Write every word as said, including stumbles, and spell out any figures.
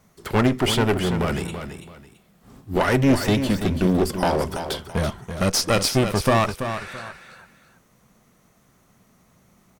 twenty percent of your money. Why do you think you can do with all of it? Yeah, that's that's food for thought.